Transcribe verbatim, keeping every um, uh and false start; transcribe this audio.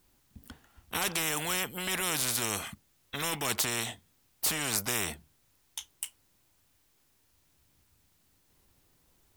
A ga-enwe mmiri ozuzo n'ụbọchị Tuesday.